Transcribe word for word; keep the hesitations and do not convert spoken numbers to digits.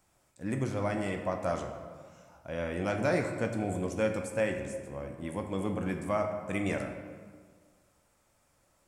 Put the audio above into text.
либо желание эпатажа. Иногда их к этому вынуждают обстоятельства. И вот мы выбрали два примера.